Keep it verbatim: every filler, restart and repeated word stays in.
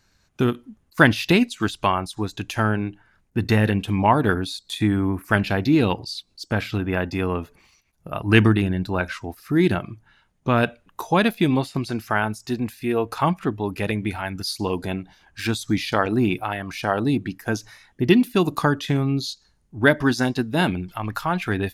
The French state's response was to turn the dead into martyrs to French ideals, especially the ideal of uh, liberty and intellectual freedom. But quite a few Muslims in France didn't feel comfortable getting behind the slogan, Je suis Charlie, I am Charlie, because they didn't feel the cartoons represented them. And on the contrary, they